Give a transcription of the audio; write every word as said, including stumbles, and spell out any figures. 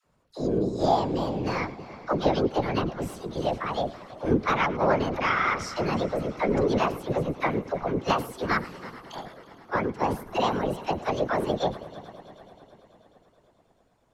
In Yemen ovviamente non è possibile fare un paragone tra scenari così tanto diversi, così tanto complessi, ma eh, quanto è estremo rispetto alle cose che